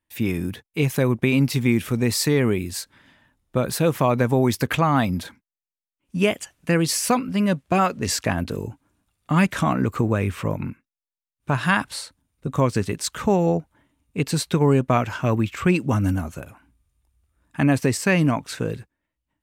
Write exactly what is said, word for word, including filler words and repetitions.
feud if they would be interviewed for this series, but so far they've always declined. Yet there is something about this scandal I can't look away from. Perhaps because at its core, it's a story about how we treat one another. And as they say in Oxford,